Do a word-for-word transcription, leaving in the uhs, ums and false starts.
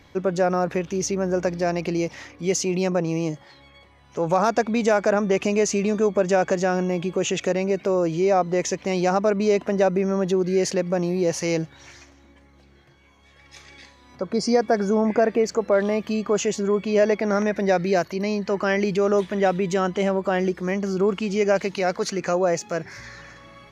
पर जाना और फिर तीसरी मंजिल तक जाने के लिए ये सीढ़ियाँ बनी हुई हैं। तो वहाँ तक भी जाकर हम देखेंगे, सीढ़ियों के ऊपर जाकर जाने की कोशिश करेंगे। तो ये आप देख सकते हैं, यहाँ पर भी एक पंजाबी में मौजूद ये स्लिप बनी हुई है, सेल। तो किसी हद तक जूम करके इसको पढ़ने की कोशिश ज़रूर की है, लेकिन हमें पंजाबी आती नहीं। तो काइंडली जो लोग पंजाबी जानते हैं वो काइंडली कमेंट ज़रूर कीजिएगा कि क्या कुछ लिखा हुआ है इस पर।